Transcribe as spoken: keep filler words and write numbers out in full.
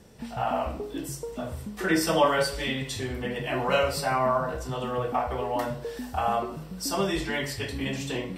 Um, it's a pretty similar recipe to maybe an amaretto sour. It's another really popular one. Um, some of these drinks get to be interesting